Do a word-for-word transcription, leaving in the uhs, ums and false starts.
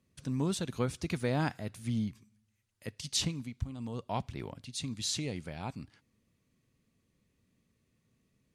Den modsatte grøft, det kan være, at, vi, at de ting, vi på en eller anden måde oplever, de ting, vi ser i verden,